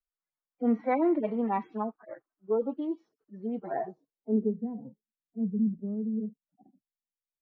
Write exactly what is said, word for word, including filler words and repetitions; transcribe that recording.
In Serengeti National Park, wildebeest, zebras, and gazelles are the majority of prey.